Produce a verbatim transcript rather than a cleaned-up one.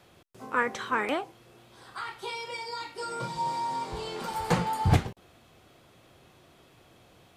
our target.